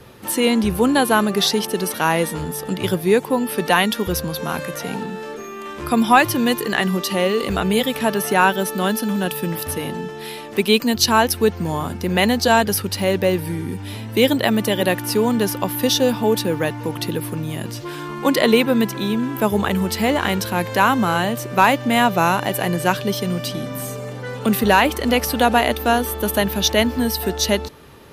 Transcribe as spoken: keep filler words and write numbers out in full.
erzählen die wundersame Geschichte des Reisens und ihre Wirkung für dein Tourismusmarketing. Komm heute mit in ein Hotel im Amerika des Jahres neunzehnhundertfünfzehn. Begegne Charles Whitmore, dem Manager des Hotel Bellevue, während er mit der Redaktion des Official Hotel Red Book telefoniert, und erlebe mit ihm, warum ein Hoteleintrag damals weit mehr war als eine sachliche Notiz. Und vielleicht entdeckst du dabei etwas, das dein Verständnis für Chat